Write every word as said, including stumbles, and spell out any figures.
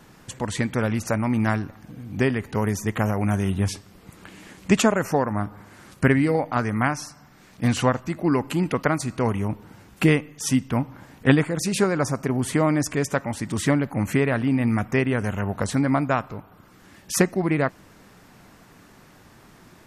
por ciento de la lista nominal de electores de cada una de ellas. Dicha reforma previó, además, en su artículo quinto transitorio, que, cito, el ejercicio de las atribuciones que esta Constitución le confiere al I N E en materia de revocación de mandato se cubrirá